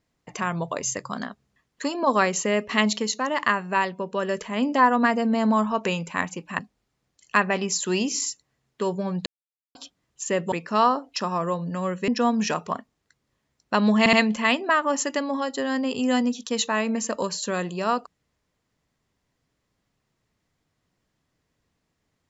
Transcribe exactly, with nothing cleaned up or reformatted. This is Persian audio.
تر مقایسه کنم. تو این مقایسه پنج کشور اول با بالاترین درآمد معمارها به این ترتیبن: اولی سوئیس، دوم دانمارک، سوم آمریکا، چهارم نروژ، پنجم ژاپن. و مهمترین مقاصد مهاجران ایرانی که کشورهایی مثل استرالیا،